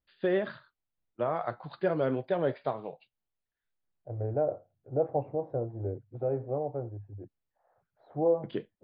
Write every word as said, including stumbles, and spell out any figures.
faire là à court terme et à long terme avec cet argent? Ah, mais là, là, franchement, c'est un dilemme. J'arrive vraiment pas à me décider. Soit Ok.